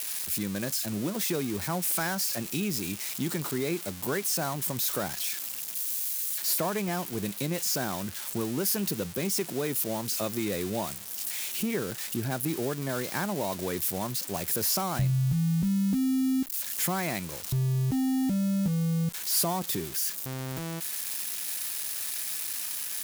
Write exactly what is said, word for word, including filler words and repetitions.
A few minutes and we'll show you how fast and easy you can create a great sound from scratch. Starting out with an init sound, we'll listen to the basic waveforms of the A one. Here you have the ordinary analog waveforms like the sine, triangle, sawtooth,